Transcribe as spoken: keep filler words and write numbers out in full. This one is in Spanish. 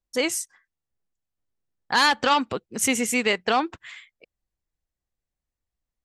Entonces, ah, Trump, sí, sí, sí, de Trump.